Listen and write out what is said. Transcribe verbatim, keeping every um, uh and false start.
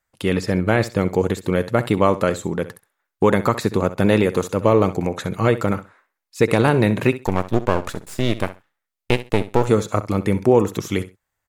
kielisen väestöön kohdistuneet väkivaltaisuudet vuoden kaksituhattaneljätoista vallankumouksen aikana sekä lännen rikkomat lupaukset siitä, ettei Pohjois-Atlantin puolustusliitto